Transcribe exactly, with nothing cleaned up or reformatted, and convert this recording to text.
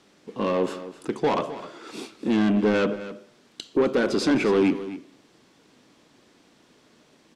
of the cloth. And uh, what that's essentially